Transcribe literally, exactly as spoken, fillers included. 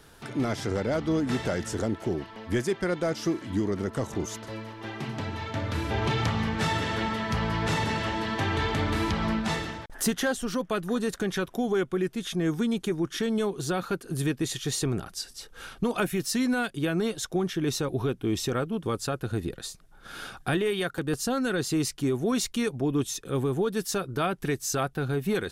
Нашага радыё Віталь Цыганкоў. Вядзе перадачу Юра Дракахруст. Ці час ужо падводзяць канчатковыя палітычныя вынікі вучэнняў «Захад две тысячи семнадцать». Ну, афіцыйна яны скончыліся ў гэтую сераду двадцатага верасня. Але, як абяцана, расійскія войскі будуць выводзіцца да трыццатага верасня.